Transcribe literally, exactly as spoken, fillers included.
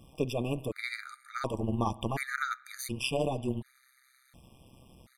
atteggiamento come un matto, ma sincera di un